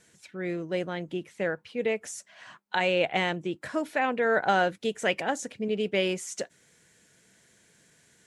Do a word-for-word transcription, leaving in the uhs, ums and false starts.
through Leyline Geek Therapeutics. I am the co-founder of Geeks Like Us, a community-based